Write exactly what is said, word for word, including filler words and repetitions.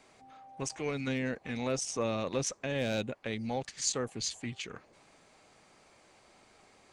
let's go in there and let's uh, let's add a multi-surface feature.